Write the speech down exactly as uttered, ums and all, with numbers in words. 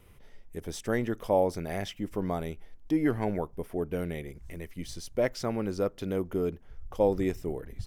If a stranger calls and asks you for money, do your homework before donating, and if you suspect someone is up to no good, call the authorities.